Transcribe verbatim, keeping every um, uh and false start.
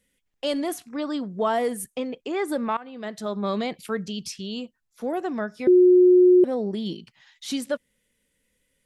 And this really was and is a monumental moment for D T, for the Mercury, for the league. She's the